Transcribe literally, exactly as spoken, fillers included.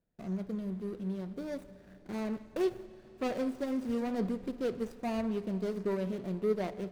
I'm not going to do any of this. Um, if, for instance, you want to duplicate this form, you can just go ahead and do that. If